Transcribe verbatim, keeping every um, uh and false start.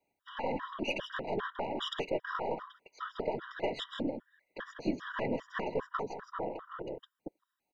dass dies eines Tages Ausdrucksform findet.